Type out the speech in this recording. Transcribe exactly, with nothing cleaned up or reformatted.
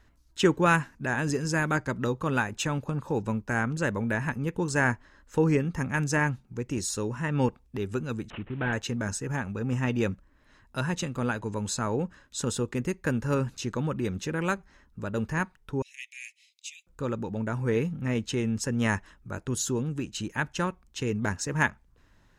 Chiều qua đã diễn ra ba cặp đấu còn lại trong khuôn khổ vòng tám giải bóng đá hạng nhất quốc gia. Phố Hiến thắng An Giang với tỷ số hai một để vững ở vị trí thứ ba trên bảng xếp hạng với mười hai điểm. Ở hai trận còn lại của vòng sáu, xổ số Kiến Thiết Cần Thơ chỉ có một điểm trước Đắk Lắk và Đồng Tháp thua hai ba trước câu lạc bộ bóng đá Huế ngay trên sân nhà và tụt xuống vị trí áp chót trên bảng xếp hạng.